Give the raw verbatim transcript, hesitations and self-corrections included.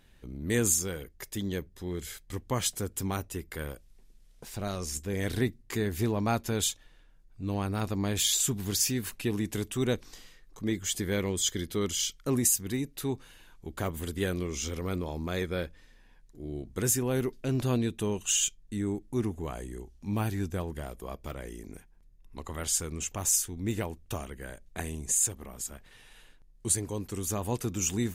Mesa que tinha por proposta temática a frase de Henrique Vila-Matas: não há nada mais subversivo que a literatura. Comigo estiveram os escritores Alice Brito, o cabo-verdiano Germano Almeida, o brasileiro António Torres e o uruguaio Mário Delgado Aparaín. Uma conversa no espaço Miguel Torga, em Sabrosa. Os encontros à volta dos livros